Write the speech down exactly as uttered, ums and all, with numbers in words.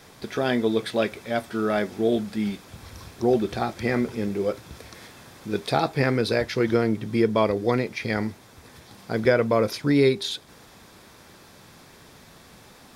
the triangle looks like after I've rolled the rolled the top hem into it. The top hem is actually going to be about a one inch hem. I've got about a three eighths